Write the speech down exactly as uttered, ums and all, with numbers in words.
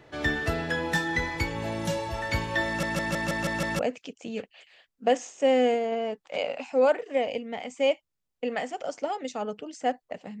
أوقات كتير. بس آه، آه، حوار المقاسات المقاسات أصلها مش على طول ثابتة، فاهمة؟